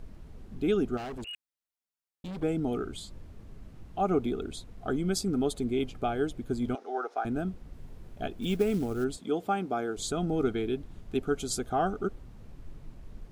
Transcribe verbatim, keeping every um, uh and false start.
Daily Drive is eBay Motors. Auto dealers, are you missing the most engaged buyers because you don't know where to find them? At eBay Motors, you'll find buyers so motivated they purchase a car or